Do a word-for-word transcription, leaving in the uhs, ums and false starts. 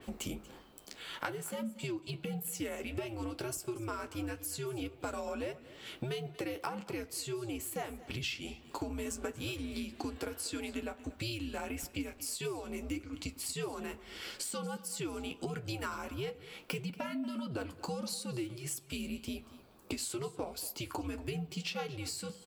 Ad esempio, i pensieri vengono trasformati in azioni e parole, mentre altre azioni semplici, come sbadigli, contrazioni della pupilla, respirazione, deglutizione, sono azioni ordinarie che dipendono dal corso degli spiriti, che sono posti come venticelli sottili